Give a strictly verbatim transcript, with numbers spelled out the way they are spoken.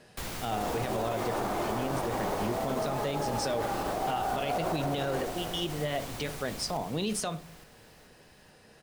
Uh, we have a lot of different opinions, different viewpoints on things, and so, uh, but I think we know that we need that different song. We need some